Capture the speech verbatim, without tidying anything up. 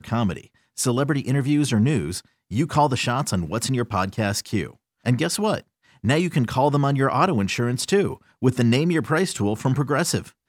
Comedy, celebrity interviews, or news, you call the shots on what's in your podcast queue. And guess what? Now you can call them on your auto insurance too with the Name Your Price tool from Progressive.